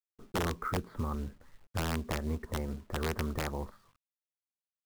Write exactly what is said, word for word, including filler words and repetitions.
Bill Kreutzmann earned their nickname the Rhythm Devils.